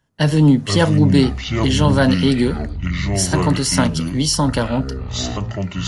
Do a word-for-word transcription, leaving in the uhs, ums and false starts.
Avenue Pierre Goubet et Jean Van Heghe, cinquante-cinq, huit cent quarante